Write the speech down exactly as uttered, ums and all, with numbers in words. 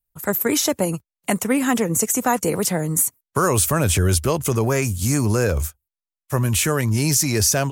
for free shipping and three sixty-five day returns. Burrow's furniture is built for the way you live. From ensuring easy assembly